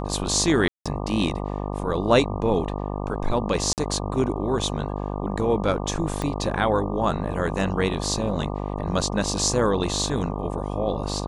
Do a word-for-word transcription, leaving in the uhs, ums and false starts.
This was serious indeed, for a light boat, propelled by six good oarsmen, would go about two feet to hour one at our then rate of sailing, and must necessarily soon overhaul us.